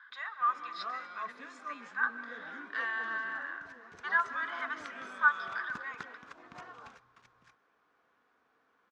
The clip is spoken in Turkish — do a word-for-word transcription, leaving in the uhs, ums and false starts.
vazgeçti böyle bir isteğinden. Ee, biraz böyle hevesimiz sanki kırılıyor gibi.